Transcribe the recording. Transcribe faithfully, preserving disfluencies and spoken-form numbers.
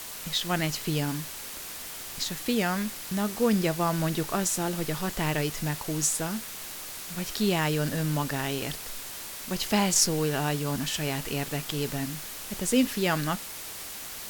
és van egy fiam. És a fiamnak gondja van mondjuk azzal, hogy a határait meghúzza, vagy kiálljon önmagáért, vagy felszólaljon a saját érdekében. Hát az én fiamnak